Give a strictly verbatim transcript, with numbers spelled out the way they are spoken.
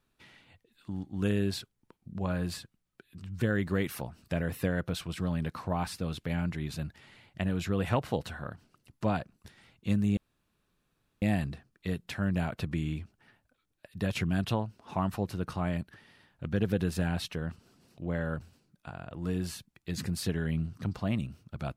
Liz was very grateful that her therapist was willing to cross those boundaries, and, and it was really helpful to her. But in the end, it turned out to be detrimental, harmful to the client, a bit of a disaster where uh, Liz is considering complaining about